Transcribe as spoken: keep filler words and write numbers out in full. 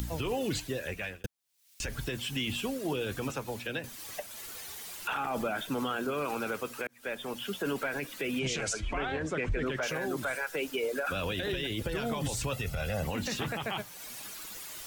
Oh. Oh, ça coûtait-tu des sous? Euh, comment ça fonctionnait? Ah, ben à ce moment-là, on n'avait pas de préoccupation dessous. C'était nos parents qui payaient. J'espère que ça coûtait quelque chose. Nos parents payaient, là. Ben oui, ils payaient, ils payaient encore pour toi, tes parents. On le sait.